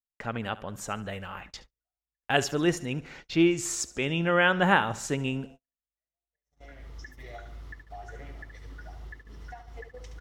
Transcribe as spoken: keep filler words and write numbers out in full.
coming up on Sunday night. As for listening, she's spinning around the house singing